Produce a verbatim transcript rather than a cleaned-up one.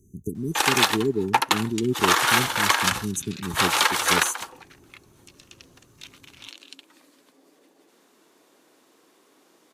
but much better global land-local compost enhancement methods exist.